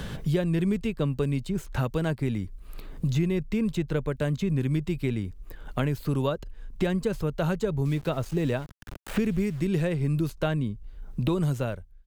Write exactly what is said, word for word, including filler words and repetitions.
या निर्मिती कंपनीची स्थापना केली, जिने तीन चित्रपटांची निर्मिती केली आणि सुरुवात त्यांच्या स्वतःच्या भूमिका असलेल्या फिर भी दिल है हिंदुस्तानी दोन हजार.